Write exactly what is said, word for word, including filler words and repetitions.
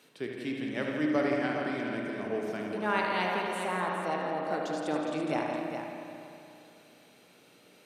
to keeping everybody happy and making the whole thing work. You know, and I think it's sad that more coaches don't do that.